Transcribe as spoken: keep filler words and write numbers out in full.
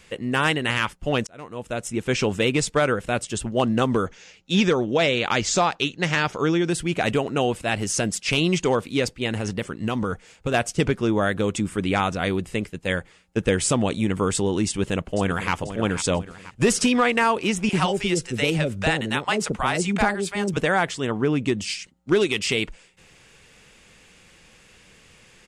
at nine and a half points. I don't know if that's the official Vegas spread or if that's just one number. Either way, I saw eight and a half earlier this week. I don't know if that has since changed or if E S P N has a different number, but that's typically where I go to for the odds. I would think that they're that they're somewhat universal, at least within a point or a half a point or so. This team right now is the healthiest they have been, and that might surprise you Packers fans, but they're actually in a really good, really good shape.